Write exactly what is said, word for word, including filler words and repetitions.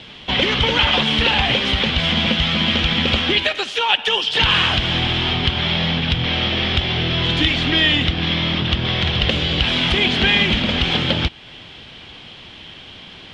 Here for rattlesnakes! He did the sun to shine! So teach me! Teach me!